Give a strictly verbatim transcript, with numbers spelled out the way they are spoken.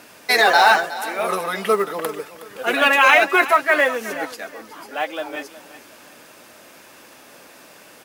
ఇంట్లో పెట్టుకోవాలి బ్లాక్